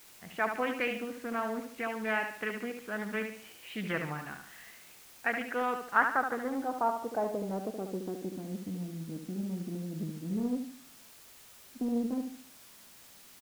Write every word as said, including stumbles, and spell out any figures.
Și apoi te-ai dus în Austria, unde a trebuit să înveți și germana. Adică asta pe lângă faptul că ai terminat o facultate care se mai învățări, mai bine de bună,